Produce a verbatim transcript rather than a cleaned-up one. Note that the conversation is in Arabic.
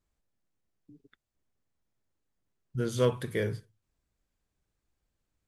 بالظبط كده.